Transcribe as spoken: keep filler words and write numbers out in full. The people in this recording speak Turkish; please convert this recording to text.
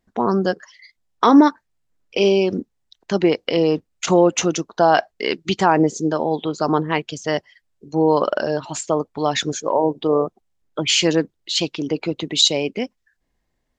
kapandık. Ama e, tabii e, çoğu çocukta e, bir tanesinde olduğu zaman herkese bu e, hastalık bulaşması olduğu aşırı şekilde kötü bir şeydi.